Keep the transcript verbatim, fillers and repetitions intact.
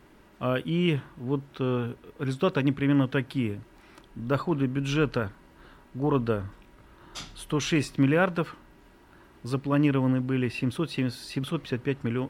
И вот результаты, они примерно такие. Доходы бюджета города сто шесть миллиардов, запланированы были семьсот пятьдесят пять миллион,